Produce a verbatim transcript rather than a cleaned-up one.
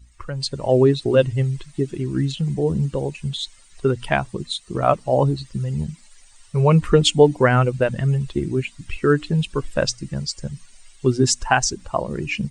Prince had always led him to give a reasonable indulgence to the Catholics throughout all his dominion, and one principal ground of that enmity which the Puritans professed against him was this tacit toleration